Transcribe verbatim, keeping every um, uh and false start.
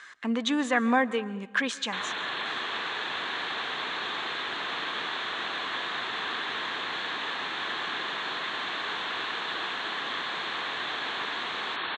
And the Jews are murdering the Christians.